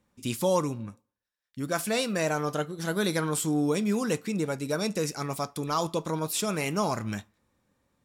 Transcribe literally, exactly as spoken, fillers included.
i forum Yuga Flame erano tra, tra quelli che erano su Emule, e quindi praticamente hanno fatto un'autopromozione enorme.